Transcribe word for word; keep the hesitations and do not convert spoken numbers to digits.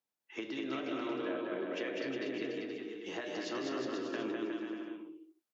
He did not know that by rejecting the gift, he had dishonored his family.